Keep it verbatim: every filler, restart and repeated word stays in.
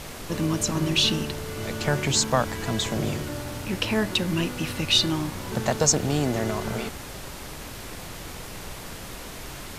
than what's on their sheet. A character's spark comes from you. Your character might be fictional, but that doesn't mean they're not real.